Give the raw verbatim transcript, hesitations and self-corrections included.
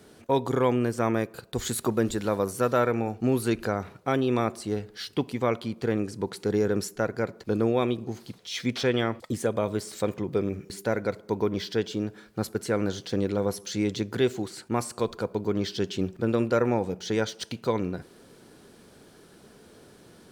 Ogromny zamek, to wszystko będzie dla Was za darmo. Muzyka, animacje, sztuki walki i trening z boxterierem Stargard. Będą łamigłówki, ćwiczenia i zabawy z fanklubem Stargard Pogoni Szczecin. Na specjalne życzenie dla Was przyjedzie Gryfus, maskotka Pogoni Szczecin. Będą darmowe przejażdżki konne.